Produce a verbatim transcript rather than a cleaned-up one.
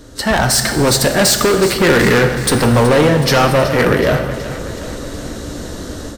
Task was to escort the carrier to the Malaya-Java area.